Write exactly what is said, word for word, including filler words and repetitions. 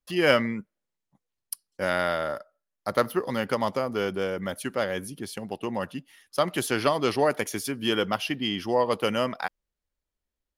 Puis, euh, euh, attends un petit peu, on a un commentaire de, de Mathieu Paradis. Question pour toi, Marky. Il semble que ce genre de joueur est accessible via le marché des joueurs autonomes à